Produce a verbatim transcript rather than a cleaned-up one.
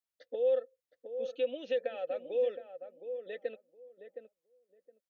और उसके मुंह से कहा था गोल्ड, लेकिन लेकिन